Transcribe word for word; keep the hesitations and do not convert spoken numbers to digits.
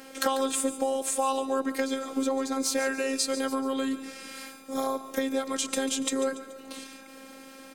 college football follower because it was always on Saturdays, so I never really uh, paid that much attention to it.